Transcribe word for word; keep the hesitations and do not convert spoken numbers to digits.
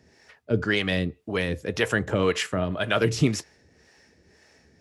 agreement with a different coach from another team's